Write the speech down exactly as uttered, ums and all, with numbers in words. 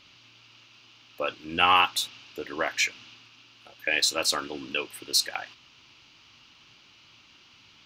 but not the direction. Okay, so that's our little note for this guy.